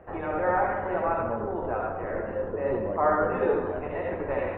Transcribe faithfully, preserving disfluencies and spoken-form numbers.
You know, there are actually a lot of tools out there that, that are new and interesting.